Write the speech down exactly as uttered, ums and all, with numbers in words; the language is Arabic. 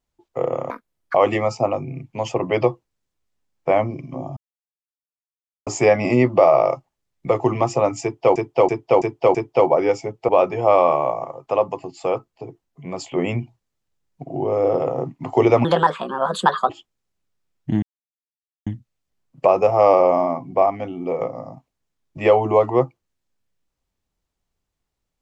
آه، حوالي مثلا اتناشر بيضة، فاهم؟ بس يعني ايه ب... باكل مثلا ستة وستة وستة وستة وستة وبعديها ستة وبعديها تلات بطاطسات مسلوقين، وكل ده من غير ملح، يعني ما بحطش ملح خالص. مم. بعدها بعمل، دي أول وجبة.